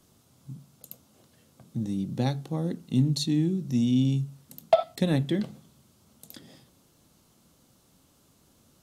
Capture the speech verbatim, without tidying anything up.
the back part into the connector.